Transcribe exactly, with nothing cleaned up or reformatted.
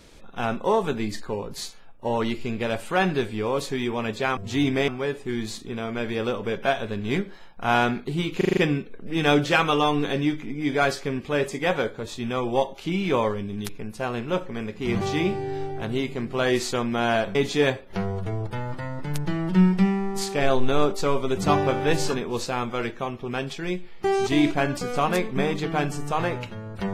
um, over these chords. Or you can get a friend of yours who you want to jam G major with, who's, you know, maybe a little bit better than you. Um, he can, you know, jam along, and you you guys can play together because you know what key you're in, and you can tell him, look, I'm in the key of G, and he can play some uh, major scale notes over the top of this, and it will sound very complementary. G pentatonic, major pentatonic.